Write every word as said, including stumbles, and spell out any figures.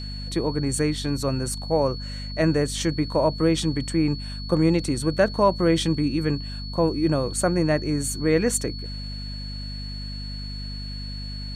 to organizations on this call, and there should be cooperation between communities. Would that cooperation be even, co- you know, something that is realistic?